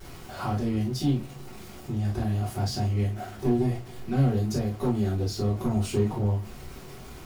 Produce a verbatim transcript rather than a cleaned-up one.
好的缘境，你要当然要发善愿了，对不对？哪有人在供养的时候供水果